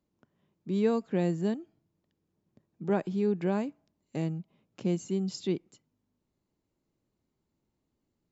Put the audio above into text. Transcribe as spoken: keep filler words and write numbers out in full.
Beo Crescent Bright Hill Drive and Caseen Street